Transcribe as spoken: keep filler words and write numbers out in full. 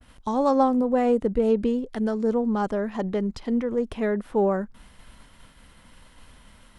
All along the way, the baby and the little mother had been tenderly cared for.